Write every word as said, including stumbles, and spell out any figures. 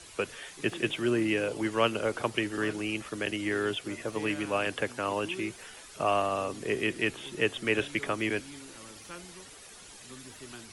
But it's it's really uh, we run a company very lean for many years. We heavily rely on technology. Um, it, it's it's made us become even